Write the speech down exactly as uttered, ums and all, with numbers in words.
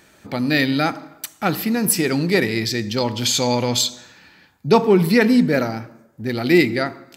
Pannella al finanziere ungherese George Soros. Dopo il via libera della Lega,